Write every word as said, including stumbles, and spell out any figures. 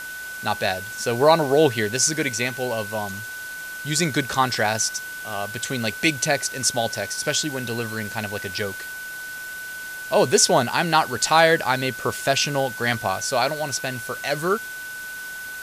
Not bad. So we're on a roll here. This is a good example of um, using good contrast uh, between like big text and small text, especially when delivering kind of like a joke. Oh, this one, I'm not retired. I'm a professional grandpa. So I don't want to spend forever